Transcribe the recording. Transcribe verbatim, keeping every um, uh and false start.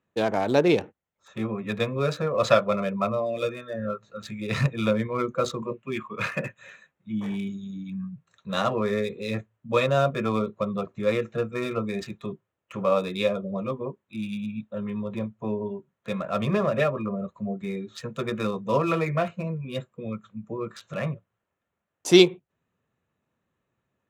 te va a cagar la tía. Sí, pues, yo tengo ese, o sea, bueno, mi hermano la tiene, así que es lo mismo el caso con tu hijo. Y nada, pues es es buena, pero cuando activáis el tres D, lo que decís tú, chupa batería como loco y al mismo tiempo te ma- a mí me marea por lo menos, como que siento que te dobla la imagen y es como ex- un poco extraño. Sí,